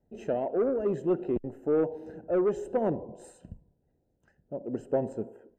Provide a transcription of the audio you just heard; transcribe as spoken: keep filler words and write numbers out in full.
are always looking for a response. Not the response of